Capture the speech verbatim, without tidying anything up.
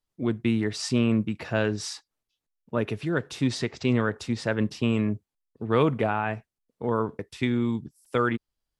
would be your scene, because like if you're a two sixteen or a two seventeen road guy or a two thirty